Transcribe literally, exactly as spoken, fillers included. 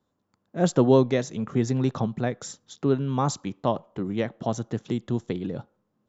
as the world gets increasingly complex student must be taught to react positively to failure